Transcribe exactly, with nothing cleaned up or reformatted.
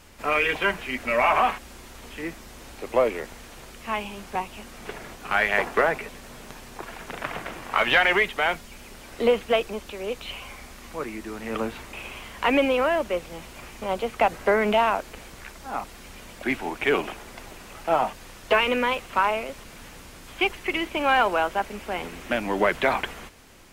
How are you, sir? Chief Naraha. Chief? It's a pleasure. Hi, Hank Brackett. Hi, Hank Brackett. I'm Johnny Reach, ma'am. Liz Blake, Mister Reach. What are you doing here, Liz? I'm in the oil business, and I just got burned out. Oh. People were killed. Oh. Dynamite, fires. Six producing oil wells up in flames. Men were wiped out.